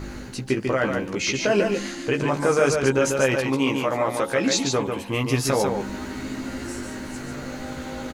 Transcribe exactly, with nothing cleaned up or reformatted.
Теперь правильно мы посчитали. При этом отказались предоставить мне информацию о количестве домов, то есть меня интересовало,